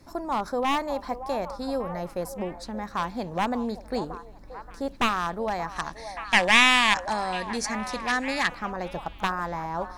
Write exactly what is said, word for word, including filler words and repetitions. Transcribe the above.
คุณหมอคือว่าในแพ็กเกจที่อยู่ใน Facebook ใช่ไหมคะเห็นว่ามันมีกรีดที่ตาด้วยอะค่ะแต่ว่าเอ่อดิฉันคิดว่าไม่อยากทำอะไรเกี่ยวกับตาแล้ว